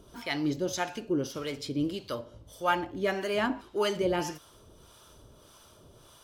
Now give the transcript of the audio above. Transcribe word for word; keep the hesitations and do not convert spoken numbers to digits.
mis dos artículos sobre el chiringuito Juan y Andrea o el de las